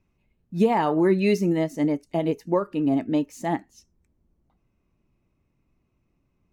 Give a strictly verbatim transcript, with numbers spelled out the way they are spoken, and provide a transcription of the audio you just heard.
yeah, we're using this and it's, and it's working and it makes sense.